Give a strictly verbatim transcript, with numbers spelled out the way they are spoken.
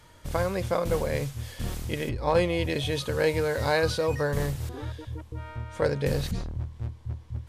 Finally found a way. You do, all you need is just a regular I S O burner for the discs.